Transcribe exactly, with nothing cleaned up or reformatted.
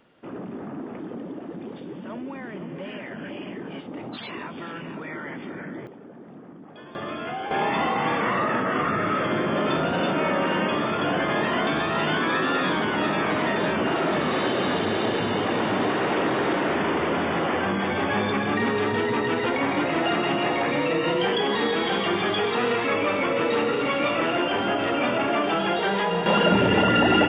Somewhere in there is the cavern wherever.